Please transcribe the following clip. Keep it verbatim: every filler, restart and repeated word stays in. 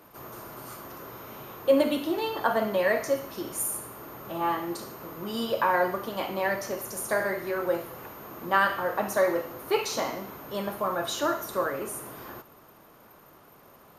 In the beginning of a narrative piece, and we are looking at narratives to start our year with not, or, I'm sorry, with fiction in the form of short stories,